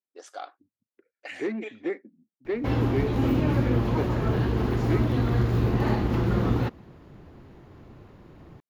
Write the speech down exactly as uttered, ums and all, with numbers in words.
ですか？電気、で、電気を電子に変えて、電気